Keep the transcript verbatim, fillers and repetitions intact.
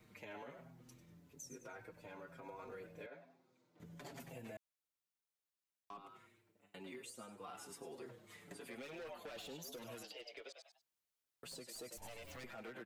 camera. You can see the backup camera come on right there. And then and your sunglasses holder. So if you have any more questions, don't hesitate to give us four six six, three hundred or